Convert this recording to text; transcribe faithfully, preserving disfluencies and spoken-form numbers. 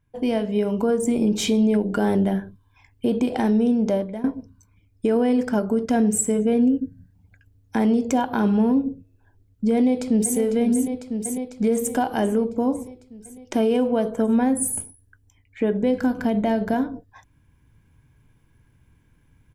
Baadhi ya viongozi nchini Uganda: Idi Amin Dada, Yoweri Kaguta Museveni, Anita Among, Janet Museveni, Jessica Alupo, Tayewa Thomas, Rebecca Kadaga,